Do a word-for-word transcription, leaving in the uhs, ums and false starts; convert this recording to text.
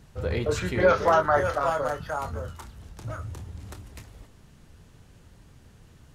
The H Q. You're gonna fly my chopper.